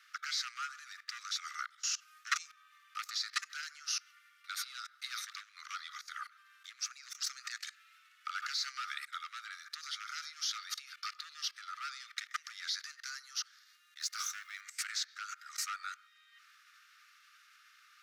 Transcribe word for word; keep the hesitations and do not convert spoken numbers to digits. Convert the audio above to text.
la casa madre de todas las radios. Hoy, hace setenta años, nacía E A J uno Radio Barcelona. Y hemos venido justamente aquí, a la casa madre, a la madre de todas las radios, a decir a todos en la radio que cumple ya setenta años, esta joven, fresca, lozana,